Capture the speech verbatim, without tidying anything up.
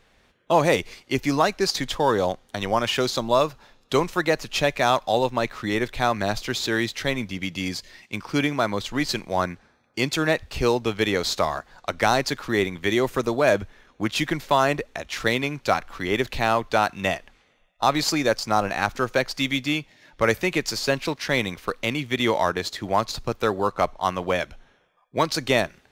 Oh hey, if you like this tutorial and you want to show some love, don't forget to check out all of my Creative Cow Master Series training D V Ds, including my most recent one, Internet Killed the Video Star, a guide to creating video for the web, which you can find at training dot creative cow dot net. Obviously that's not an After Effects D V D, but I think it's essential training for any video artist who wants to put their work up on the web. Once again,